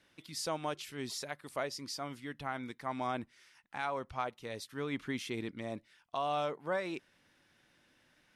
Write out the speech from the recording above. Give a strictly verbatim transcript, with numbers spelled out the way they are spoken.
Thank you so much for sacrificing some of your time to come on our podcast. Really appreciate it, man. Uh, Ray,